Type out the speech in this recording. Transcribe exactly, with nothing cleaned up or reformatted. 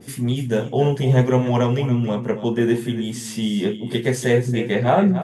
definida ou não tem regra moral nenhuma para poder definir se o que que é certo e o que que é errado,